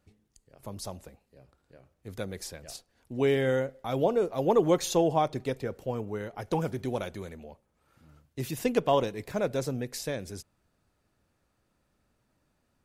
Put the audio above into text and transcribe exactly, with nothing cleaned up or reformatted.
yeah. from something. Yeah. Yeah. If that makes sense. Yeah. Where I want to I want to work so hard to get to a point where I don't have to do what I do anymore. Mm. If you think about it, it kind of doesn't make sense. It's